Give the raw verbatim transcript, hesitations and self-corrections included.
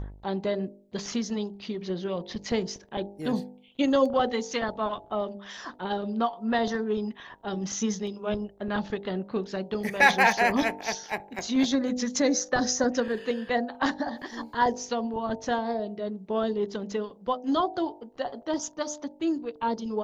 and then the seasoning cubes as well to taste. I yes. don't, you know what they say about um, um, not measuring um, seasoning when an African cooks. I don't measure, so it's usually to taste that sort of a thing. Then add some water and then boil it until, but not the, the that's that's the thing with adding water.